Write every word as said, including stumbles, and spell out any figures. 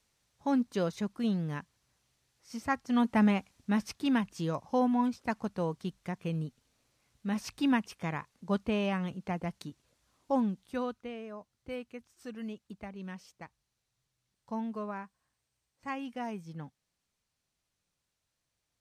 本庁職員が視察のため益城町を訪問したことをきっかけに、益城町からご提案いただき、本協定を締結するに至りました。今後は災害時の